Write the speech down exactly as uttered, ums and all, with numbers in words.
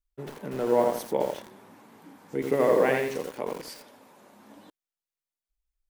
in the right spot. We grow a range of colours.